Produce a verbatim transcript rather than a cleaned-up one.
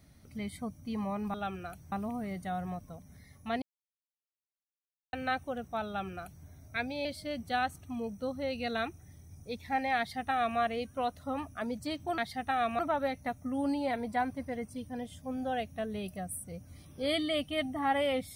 সত্যি মন পারলাম না ভালো হয়ে যাওয়ার মতো, মানে রান্না করে পারলাম না। আমি এসে জাস্ট মুগ্ধ হয়ে গেলাম। এখানে আসাটা আমার এই প্রথম, আমি যে কোন আসাটা আমার ভাবে একটা ক্লু নিয়ে আমি জানতে পেরেছি এখানে সুন্দর একটা লেক আছে। এই লেকের ধারে এসে